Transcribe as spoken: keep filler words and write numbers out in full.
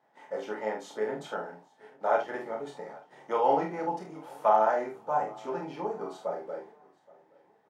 As your hands spin and turn, nod your head if you understand. You'll only be able to eat five bites. You'll enjoy those five bites.